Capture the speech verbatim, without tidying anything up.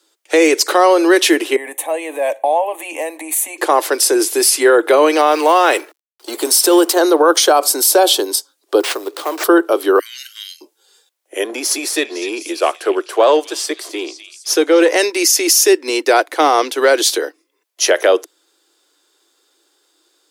Hey, it's Carl and Richard here to tell you that all of the N D C conferences this year are going online. You can still attend the workshops and sessions, but from the comfort of your own home. N D C Sydney is October twelfth to sixteenth. So go to N D C Sydney dot com to register. Check out